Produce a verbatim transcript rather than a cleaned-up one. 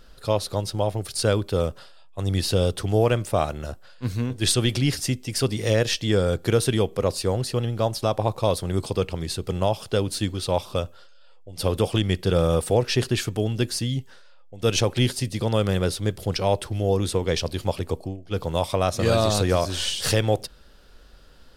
ganz, ganz am Anfang erzählt, äh, habe ich einen Tumor entfernen. Mhm. Das ist so wie gleichzeitig so die erste äh, größere Operation, die ich mein ganzes Leben hatte, also wo ich wirklich dort musste übernachten und Zeug und Sachen. Und es halt doch ein bisschen mit der Vorgeschichte ist verbunden gewesen. Und dort ist auch gleichzeitig auch noch, wenn du mitbekommst, ah, Tumor und so, gehst du natürlich mal ein bisschen googeln und nachlesen. Ja, ist so, ja, ist... Chemot.